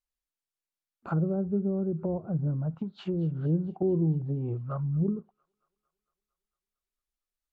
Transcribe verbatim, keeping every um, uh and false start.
پروردگار با عظمتی که رزق و روزی و ملک